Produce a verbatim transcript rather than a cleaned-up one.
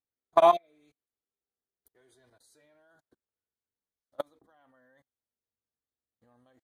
poly goes in the center of the primary. You want to make